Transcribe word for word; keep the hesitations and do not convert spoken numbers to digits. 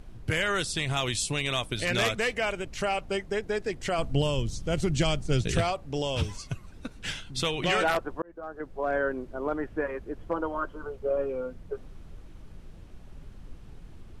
embarrassing how he's swinging off his and nuts. And they, they got it that Trout, they, they they think Trout blows. That's what John says. Trout blows. So you're Trout's a pretty darn good player, and, and let me say, it, it's fun to watch every day. Uh,